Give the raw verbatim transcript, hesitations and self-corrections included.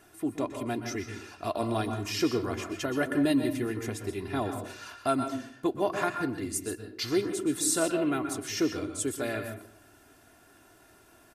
full documentary uh, online called Sugar Rush, which I recommend if you're interested in health. Um, but what happened is that drinks with certain amounts of sugar, so if they have